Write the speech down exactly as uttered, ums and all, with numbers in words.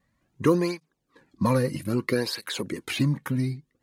Domy, malé i velké, se k sobě přimkly,